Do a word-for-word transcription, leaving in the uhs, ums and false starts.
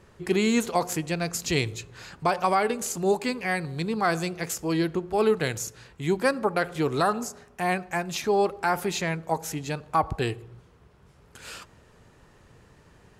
Increased oxygen exchange. By avoiding smoking and minimizing exposure to pollutants, you can protect your lungs and ensure efficient oxygen uptake.